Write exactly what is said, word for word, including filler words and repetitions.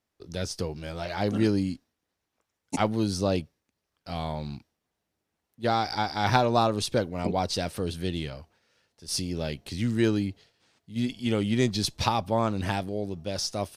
That's dope, man. Like I really, I was like, um, yeah, I, I had a lot of respect when I watched that first video to see like, cause you really, you you know, you didn't just pop on and have all the best stuff